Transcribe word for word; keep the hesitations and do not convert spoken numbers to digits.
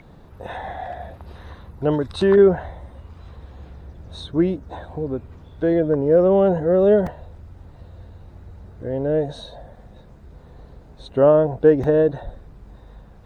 Number two, sweet, a little bit bigger than the other one earlier. Very nice. Strong, big head.